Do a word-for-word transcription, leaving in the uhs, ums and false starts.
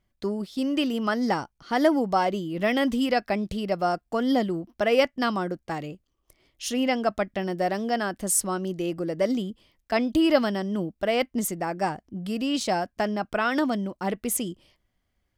ತು ಹಿಂದಿಲಿ ಮಲ್ಲ ಹಲವು ಬಾರಿ ರಣಧೀರ ಕಂಠೀರವ ಕೊಲ್ಲಲು ಪ್ರಯತ್ನ ಮಾಡುತ್ತಾರೆ. ಶ್ರೀರಂಗಪಟ್ಟಣದ ರಂಗನಾಥಸ್ವಾಮಿ ದೇಗುಲದಲ್ಲಿ ಕಂಠೀರವನನ್ನು ಪ್ರಯತ್ನಿಸಿದಾಗ ಗಿರೀಶ ತನ್ನ ಪ್ರಾಣವನ್ನು ಅರ್ಪಿಸಿ